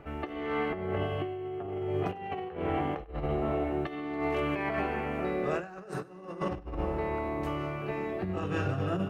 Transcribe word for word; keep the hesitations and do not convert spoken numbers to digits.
But I was born up in a